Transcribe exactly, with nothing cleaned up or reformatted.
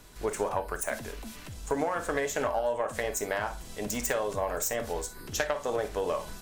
which will help protect it. For more information on all of our fancy math and details on our samples, check out the link below.